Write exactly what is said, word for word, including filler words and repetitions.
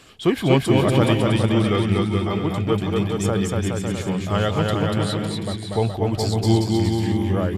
So if you want to actually do log, I'm going to go inside the application and you're going to use Bunko, which is Go Review Right.